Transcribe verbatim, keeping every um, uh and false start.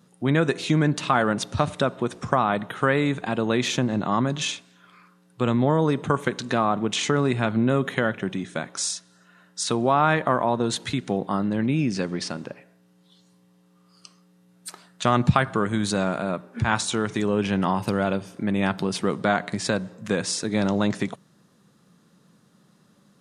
We know that human tyrants puffed up with pride crave adulation and homage, but a morally perfect God would surely have no character defects. So why are all those people on their knees every Sunday? John Piper, who's a, a pastor, theologian, author out of Minneapolis, wrote back. He said this, again, a lengthy quote.